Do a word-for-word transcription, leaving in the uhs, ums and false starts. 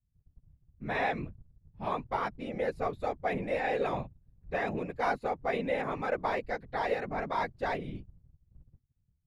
Ma'am हम party में सबसे पहले अयलहुँ तैं हुनका से पहिने हमर बाइकक टायर भरबाक चाही।